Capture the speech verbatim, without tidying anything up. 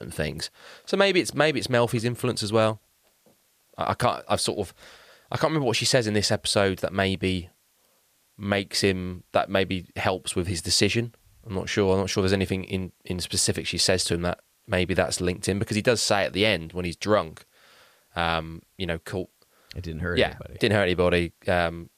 and things. So maybe it's maybe it's Melfi's influence as well. I, I can't. I've sort of. I can't remember what she says in this episode that maybe makes him. That maybe helps with his decision. I'm not sure. I'm not sure there's anything in, in specific she says to him that maybe that's linked in, because he does say at the end when he's drunk, um, you know, cool. It didn't hurt yeah, anybody. Didn't hurt anybody. Um,